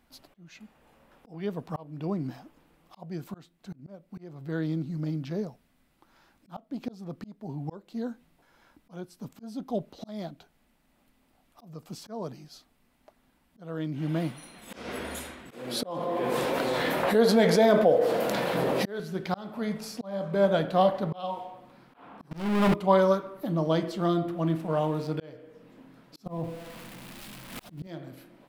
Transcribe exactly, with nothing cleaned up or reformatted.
institution. We have a problem doing that. I'll be the first to admit we have a very inhumane jail. Not because of the people who work here, but it's the physical plant of the facilities that are inhumane. So here's an example. Here's the concrete slab bed I talked about, the aluminum toilet, and the lights are on twenty-four hours a day. So again, if